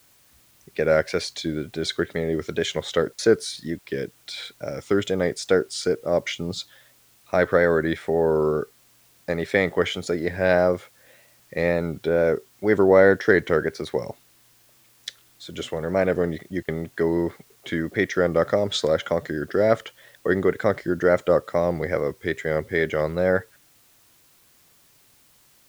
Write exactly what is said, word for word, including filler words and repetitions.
You get access to the Discord community with additional start sits. You get uh, Thursday night start sit options, high priority for any fan questions that you have, and uh, waiver wire trade targets as well. So just want to remind everyone, you, you can go to patreon.com slash conquer your draft, or you can go to conquer your draft dot com. We have a Patreon page on there.